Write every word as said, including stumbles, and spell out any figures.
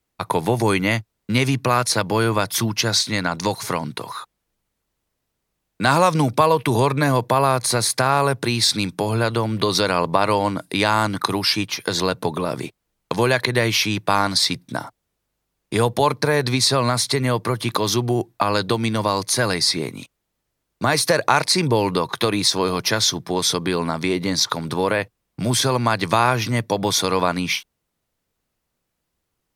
Ako vo vojne, nevypláca bojovať súčasne na dvoch frontoch. Na hlavnú palotu Horného paláca stále prísnym pohľadom dozeral barón Ján Krušič z Lepoglavy, voľakedajší pán Sitna. Jeho portrét visel na stene oproti kozubu, ale dominoval celej sieni. Majster Arcimboldo, ktorý svojho času pôsobil na viedenskom dvore, musel mať vážne pobosorovaný štít.